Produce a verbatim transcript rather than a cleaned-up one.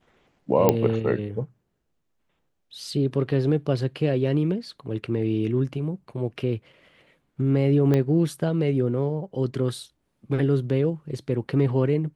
Wow, Eh, perfecto. sí, porque a veces me pasa que hay animes, como el que me vi el último, como que medio me gusta, medio no, otros me los veo, espero que mejoren,